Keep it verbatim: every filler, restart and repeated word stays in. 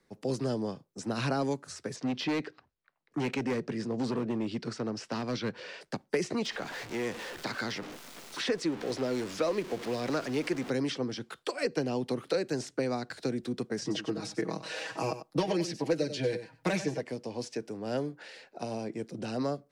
poznám z nahrávok, z pesničiek, niekedy aj pri znovuzrodených hitoch sa nám stáva, že tá pesnička je taká, že všetci ju poznajú, je veľmi populárna a niekedy premýšľame, že kto je ten autor, kto je ten spevák, ktorý túto pesničku naspieval. A dovolím si povedať, že presne takéhoto hostia tu mám. A je to dáma,